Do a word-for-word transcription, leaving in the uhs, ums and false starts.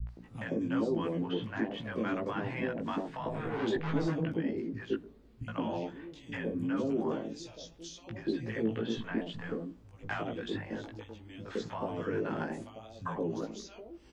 and no one will snatch them out of my hand. My Father has given them to me, is and all, and no one is able to snatch them out of his hand. The Father and I are one.